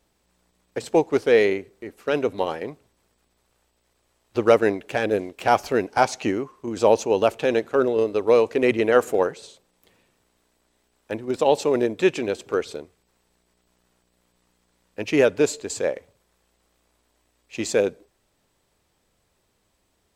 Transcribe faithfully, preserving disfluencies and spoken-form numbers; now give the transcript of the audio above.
I spoke with a, a friend of mine, the Reverend Canon Catherine Askew, who's also a Lieutenant Colonel in the Royal Canadian Air Force, and who is also an Indigenous person. And she had this to say. She said,